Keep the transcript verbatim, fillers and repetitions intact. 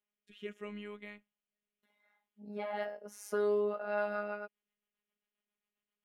to hear from you again. Yeah, so uh,